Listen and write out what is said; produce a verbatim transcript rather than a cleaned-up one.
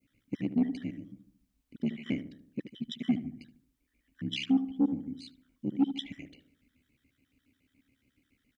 It went in, it hid at each end, and shot holes at each head.